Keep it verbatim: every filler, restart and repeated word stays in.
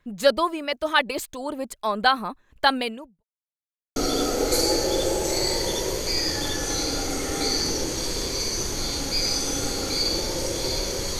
ਜਦੋਂ ਵੀ ਮੈਂ ਤੁਹਾਡੇ ਸਟੋਰ ਵਿੱਚ ਆਉਂਦਾ ਹਾਂ ਤਾਂ ਮੈਨੂੰ